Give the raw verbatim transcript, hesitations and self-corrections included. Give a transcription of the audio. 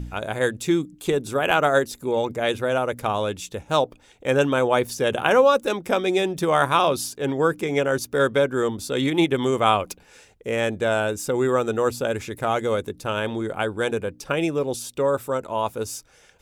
I hired two kids right out of art school, guys right out of college to help. And then my wife said, I don't want them coming into our house and working in our spare bedroom, so you need to move out. And uh, so we were on the north side of Chicago at the time. We, I rented a tiny little storefront office